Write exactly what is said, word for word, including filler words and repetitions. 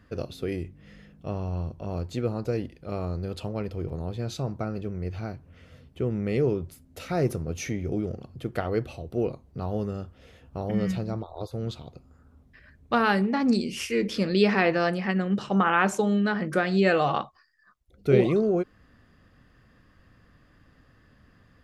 对的，所以啊啊、呃呃，基本上在呃那个场馆里头游，然后现在上班了就没太就没有太怎么去游泳了，就改为跑步了。然后呢，然后呢参加嗯，马拉松啥的。哇，那你是挺厉害的，你还能跑马拉松，那很专业了。对，因为我